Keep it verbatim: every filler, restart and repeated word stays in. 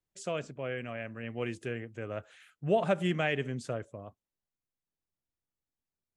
excited by Unai Emery and what he's doing at Villa. What have you made of him so far?